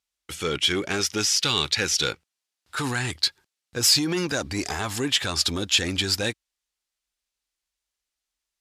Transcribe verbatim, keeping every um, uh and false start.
referred to as the star tester. Correct. Assuming that the average customer changes their